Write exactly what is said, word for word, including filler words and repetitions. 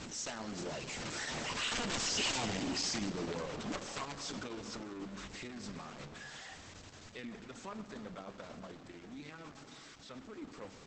sounds like? How does Tom see the world? What thoughts go through his mind? And the fun thing about that might be, we have some pretty profound